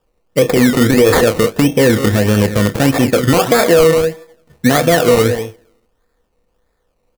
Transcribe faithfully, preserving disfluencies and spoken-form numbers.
Okay, you can do yourself a feet there, you can hang on this on the planking, but not that way, not that way.